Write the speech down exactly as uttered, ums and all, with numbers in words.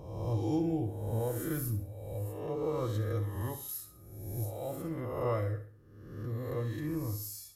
Who is Roger Brooks is often required continuous